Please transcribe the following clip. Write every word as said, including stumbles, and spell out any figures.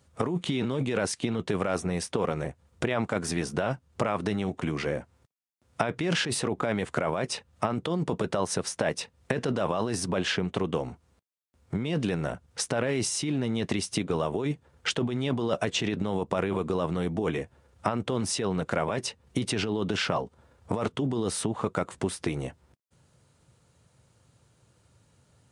Руки и ноги раскинуты в разные стороны, прям как звезда, правда неуклюжая. Опершись руками в кровать, Антон попытался встать, это давалось с большим трудом. Медленно, стараясь сильно не трясти головой, чтобы не было очередного порыва головной боли, Антон сел на кровать и тяжело дышал, во рту было сухо, как в пустыне.